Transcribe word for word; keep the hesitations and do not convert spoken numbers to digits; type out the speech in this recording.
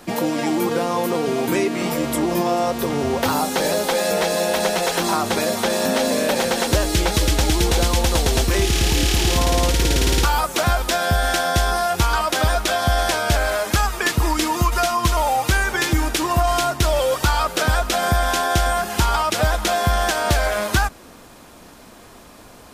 Cool you down, oh, maybe you too hot, oh. Afẹ́fẹ́, afẹ́fẹ́, let me cool you down, oh, maybe you too hot, oh. Afẹ́fẹ́, afẹ́fẹ́, let me cool you down, oh, maybe you too hot, oh. Afẹ́fẹ́, afẹ́fẹ́.